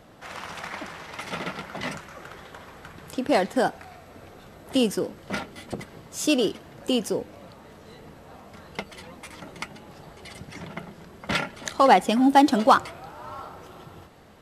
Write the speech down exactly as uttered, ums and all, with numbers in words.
提佩尔特 D 组，西里 D 组，后摆前空翻成挂。